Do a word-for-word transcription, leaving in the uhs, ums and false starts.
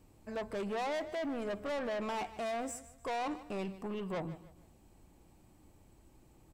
Lo que yo he tenido problema es con el pulgón.